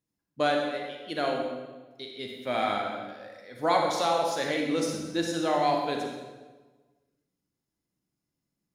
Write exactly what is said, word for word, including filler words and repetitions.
But, i you know, I if, uh, if Robert Saleh said, "Hey, listen, this is our offensive"